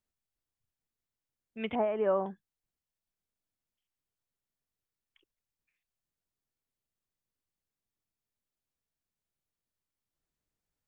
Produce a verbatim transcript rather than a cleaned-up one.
متهيألي اه.